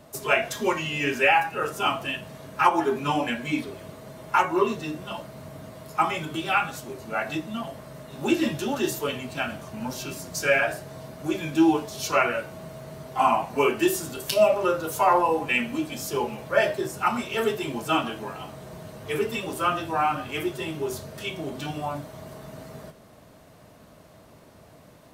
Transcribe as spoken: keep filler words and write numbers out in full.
like twenty years after or something, I would have known immediately. I really didn't know. I mean, to be honest with you, I didn't know. We didn't do this for any kind of commercial success. We didn't do it to try to, um, well, this is the formula to follow, then we can sell more records. I mean, everything was underground. Everything was underground, and everything was people doing